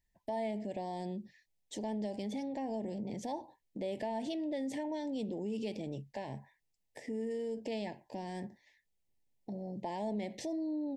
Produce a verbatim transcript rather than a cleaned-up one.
아빠의 그런 주관적인 생각으로 인해서 내가 힘든 상황이 놓이게 되니까 그게 약간 어, 마음의 품